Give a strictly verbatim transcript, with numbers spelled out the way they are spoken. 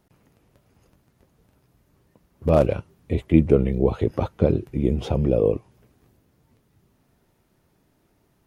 Vara, escrito en lenguaje Pascal y ensamblador.